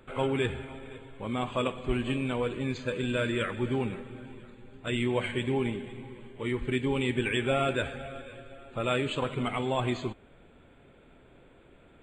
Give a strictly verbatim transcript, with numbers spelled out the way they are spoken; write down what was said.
قوله وما خلقت الجن والإنس إلا ليعبدون، أي يوحدوني ويفردوني بالعبادة فلا يشرك مع الله سبحانه